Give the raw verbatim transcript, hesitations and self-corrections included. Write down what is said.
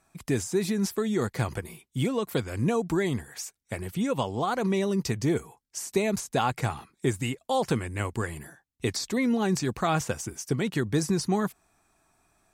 Decisions for your company. You look for the no-brainers. And if you have a lot of mailing to do, Stamps dot com is the ultimate no-brainer. It streamlines your processes to make your business more